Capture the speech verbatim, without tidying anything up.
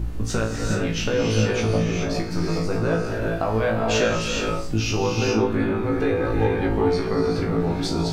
Це інше, я вже що там вже всіх це зараз зайде, але ще жодної людини не було, якої з якою потрібно було після